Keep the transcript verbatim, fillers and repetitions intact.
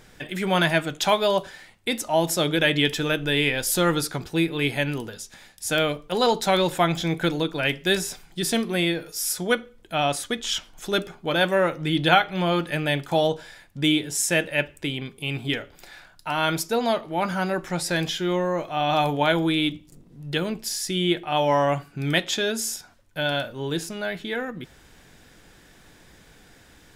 If you want to have a toggle, it's also a good idea to let the uh, service completely handle this. So a little toggle function could look like this. You simply swip, uh, switch, flip, whatever, the dark mode, and then call the set app theme in here. I'm still not one hundred percent sure uh, why we don't see our matches uh, listener here.